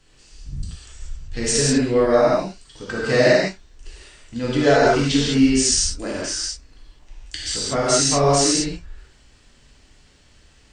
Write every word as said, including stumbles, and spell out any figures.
Paste in the U R L, click OK, and you'll do that with each of these links. So privacy policy,